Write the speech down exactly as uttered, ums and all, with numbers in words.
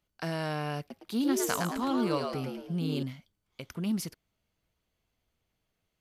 Ää, Kiinassa on paljolti niin, että kun ihmiset